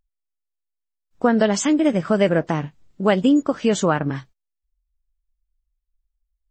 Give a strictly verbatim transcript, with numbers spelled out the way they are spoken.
Cuando la sangre dejó de brotar, Walding cogió su arma.